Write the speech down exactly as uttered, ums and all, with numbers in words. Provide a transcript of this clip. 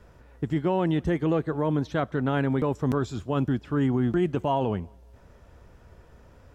If you go and you take a look at Romans chapter nine, and we go from verses one through three, we read the following.